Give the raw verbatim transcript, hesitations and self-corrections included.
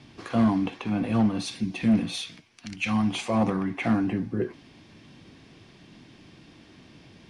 succumbed to an illness in Tunis, and John's father returned to Britain.